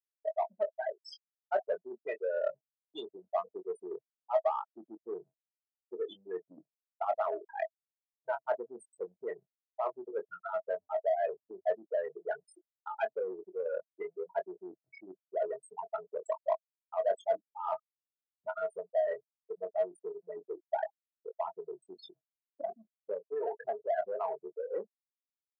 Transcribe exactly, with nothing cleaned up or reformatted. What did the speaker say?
再把它们混在一起。它整部片的进行方式就是它把 P P Swing 这个音乐剧搭上舞台，那它就是呈现当初这个强大生他在舞台剧表演的样子，啊，按照这个演员他就是去表演是他当时的状况，然后再穿插强大生在整个三十岁的那一个礼拜所发生的事情。对，所以我看起来会让我觉得，哎，